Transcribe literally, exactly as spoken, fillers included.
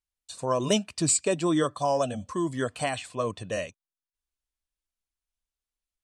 for a link to schedule your call and improve your cash flow today.